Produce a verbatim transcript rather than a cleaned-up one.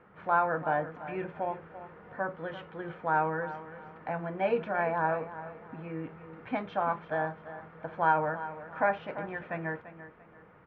flower buds, beautiful purplish blue flowers, and when they dry out, you pinch off the, the flower, crush it in your finger,